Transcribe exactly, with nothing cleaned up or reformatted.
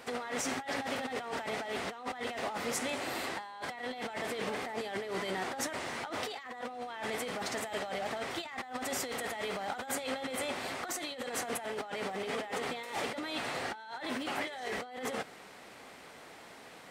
उहाँले सिफारिस नदिकन गाउँपालिका गाउँपालिकाको अफिसले कार्यालयबाट चाहिँ भुक्तानीहरू नै हुँदैन। तसर्थ अब के आधारमा उहाँहरूले चाहिँ भ्रष्टाचार गर्यो अथवा के आधारमा चाहिँ स्वेच्छाचारी भयो अध्यक्ष एक्लैले चाहिँ कसरी योजना सञ्चालन गरे भन्ने कुरा चाहिँ त्यहाँ एकदमै अलिक भित्र गएर चाहिँ